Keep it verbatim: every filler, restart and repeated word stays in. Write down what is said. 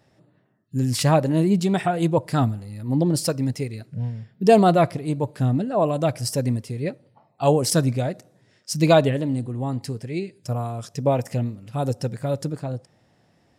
للشهاده لانه يجي معها اي بوك كامل يعني من ضمن ستادي ماتيريال. بدل ما اذاكر اي بوك كامل لا والله ذاكر ستادي ماتيريال او ستادي جايد. ستادي جايد يعلمني يقول واحد اثنين ثلاثة ترى اختبار يتكلم هذا التوبيك هذا التوبيك هذا